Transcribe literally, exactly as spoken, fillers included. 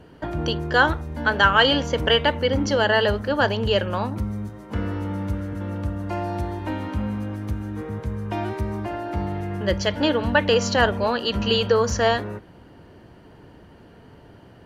திக்கா அந்த ஆயில் செப்பரேட்டா பிரிஞ்சு வர அளவுக்கு வதங்கிரணும். இந்த சட்னி ரொம்ப டேஸ்டா இருக்கும். இட்லி, தோசை